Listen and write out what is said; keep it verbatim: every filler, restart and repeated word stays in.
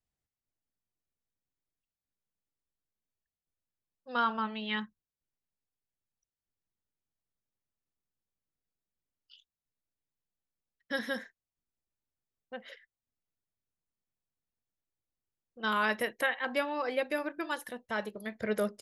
Mamma mia. No, te- te- abbiamo- li abbiamo proprio maltrattati come prodotti.